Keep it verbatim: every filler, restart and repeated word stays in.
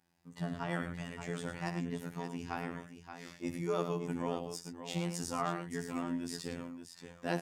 Ten hiring managers are having difficulty hiring. If you have open roles, chances are you're feeling this too. That's